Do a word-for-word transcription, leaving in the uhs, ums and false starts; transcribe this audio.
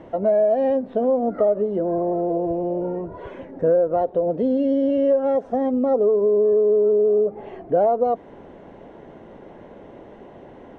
Amène son pavillon. Que va-t-on dire à Saint-Malo d'avoir